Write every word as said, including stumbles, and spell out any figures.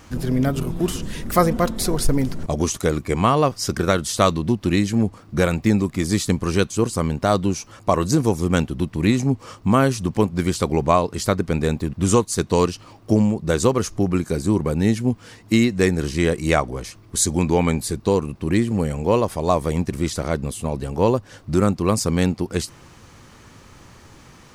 determinados recursos que fazem parte do seu orçamento. Augusto Kelkemala, secretário de Estado do Turismo, garantindo que existem projetos orçamentados para o desenvolvimento do turismo, mas do ponto de vista global está dependente dos outros setores, como das obras públicas e urbanismo e da energia e águas. O segundo homem do setor do turismo em Angola falava em entrevista à Rádio Nacional de Angola durante o lançamento este